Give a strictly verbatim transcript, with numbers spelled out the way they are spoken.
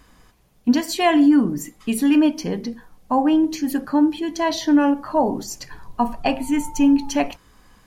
Industrial use is limited owing to the computational cost of existing techniques.